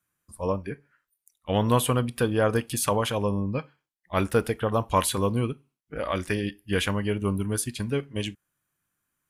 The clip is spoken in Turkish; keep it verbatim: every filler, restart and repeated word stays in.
falan diye. Ama ondan sonra bir yerdeki savaş alanında Alita tekrardan parçalanıyordu. Ve Alita'yı yaşama geri döndürmesi için de mecbur